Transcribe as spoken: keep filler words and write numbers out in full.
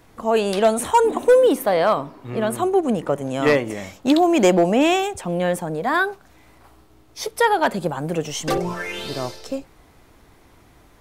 거의 이런 선, 홈이 있어요. 음. 이런 선 부분이 있거든요. 예, 예. 이 홈이 내 몸에 정렬선이랑 십자가가 되게 만들어주시면 돼요. 이렇게.